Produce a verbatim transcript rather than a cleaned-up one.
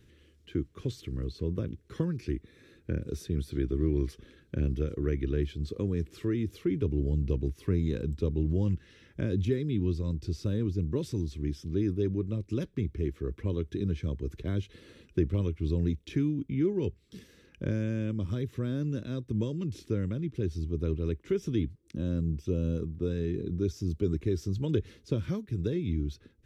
to customers. So that currently uh, seems to be the rules and uh, regulations. oh eight three, three one one, three three one one. Uh, Jamie was on to say, I was in Brussels recently, they would not let me pay for a product in a shop with cash. The product was only two euro. Um, hi Fran, at the moment there are many places without electricity, and uh, they, this has been the case since Monday. So how can they use